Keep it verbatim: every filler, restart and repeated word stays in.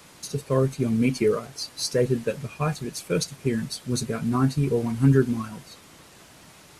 The Authority on Meteorites stated that the height of its first appearance was about ninety or one hundred miles.